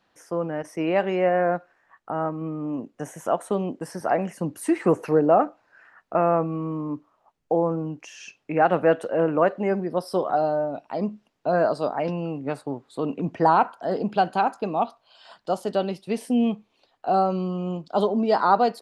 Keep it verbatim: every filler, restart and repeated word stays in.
So 'ne Serie, ähm, das ist auch so 'n das ist eigentlich so 'n Psychothriller. Ähm, und ja, da wird, äh, Leuten irgendwie was so, äh, ein äh, also ein ja, so so 'n Implat äh, Implantat gemacht, dass sie dann nicht wissen ähm, also um ihr Arbeits